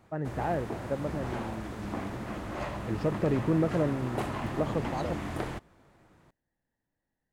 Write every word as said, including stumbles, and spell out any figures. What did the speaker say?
طبعا انت عارف الكتاب مثلا الشابتر يكون مثلا متلخص في عشر